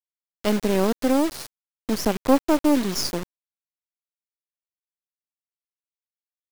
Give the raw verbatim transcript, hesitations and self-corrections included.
entre otros un sarcófago liso.